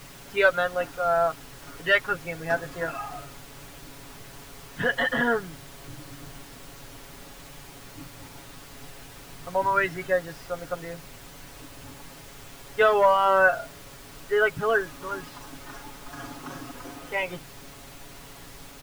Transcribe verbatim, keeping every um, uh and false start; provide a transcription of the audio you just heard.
Tee up, man, like uh, the Dead Cliff game, we have to tee up. I'm on my way, Z K, just let me come to you. Yo, uh, they like pillars, pillars. Can't get